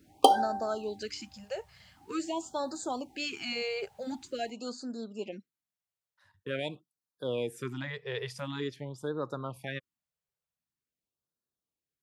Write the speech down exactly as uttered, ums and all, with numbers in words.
Ondan daha iyi olacak şekilde. O yüzden sınavda şu anlık bir e, umut vaat ediyorsun diyebilirim. Ya ben e, sözüne, e, eşit ağırlığa geçmemin sebebi zaten ben fen